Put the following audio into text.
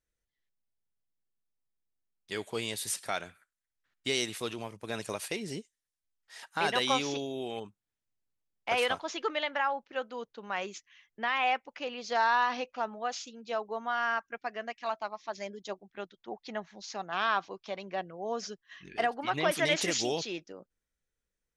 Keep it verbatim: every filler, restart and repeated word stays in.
Eu conheço esse cara. E aí, ele falou de uma propaganda que ela fez, e? Ah, Eu não daí consigo. o. Pode É, eu não falar. consigo me lembrar o produto, mas na época ele já reclamou assim de alguma propaganda que ela estava fazendo de algum produto que não funcionava, ou que era enganoso. Era E alguma nem, coisa nem nesse entregou. sentido.